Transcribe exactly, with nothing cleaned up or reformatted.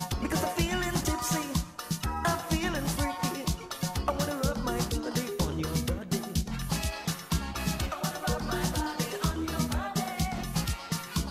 because I'm feeling tipsy, I'm feeling freaky. I wanna rub my body on your body. I wanna rub my body on your body.